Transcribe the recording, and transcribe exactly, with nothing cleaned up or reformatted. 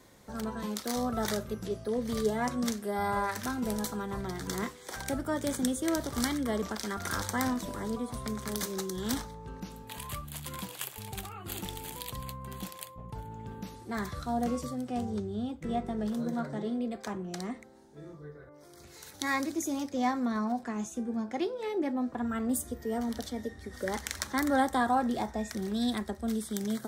Makanya itu double tip itu biar nggak bang biar nggak kemana-mana. Tapi kalau Tia sendiri sih waktu kemarin nggak dipakai apa-apa, langsung aja disusun kayak gini. Nah kalau udah disusun kayak gini, Tia tambahin bunga kering di depannya. Nah lanjut di sini Tia mau kasih bunga keringnya biar mempermanis gitu ya, mempercantik juga. Kalian boleh taruh di atas sini ataupun di sini.